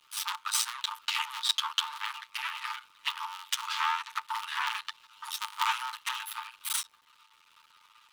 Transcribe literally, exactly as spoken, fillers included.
four percent of Kenya's total land area and home to herd upon herd of the wild elephants.